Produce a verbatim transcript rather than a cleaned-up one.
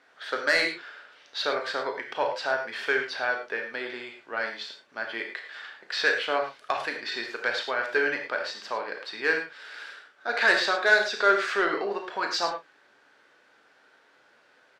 For me, so like I said, I've got my pot tab, my food tab, then melee, ranged, magic, et cetera. I think this is the best way of doing it, but it's entirely up to you. Okay, so I'm going to go through all the points I'm